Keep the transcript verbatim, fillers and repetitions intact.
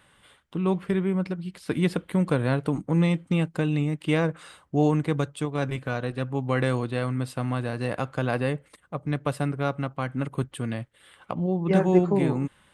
तो लोग फिर भी मतलब कि स- ये सब क्यों कर रहे हैं यार? तो उन्हें इतनी अक्ल नहीं है कि यार वो उनके बच्चों का अधिकार है, जब वो बड़े हो जाए, उनमें समझ आ जाए, अक्ल आ जाए, अपने पसंद का अपना पार्टनर खुद चुने। अब वो यार देखो, देखो